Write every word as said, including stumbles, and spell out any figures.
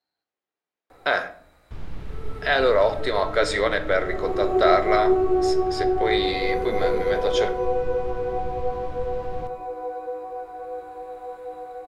Eh, e allora ottima occasione per ricontattarla, se, se poi, poi mi mi metto a cercare.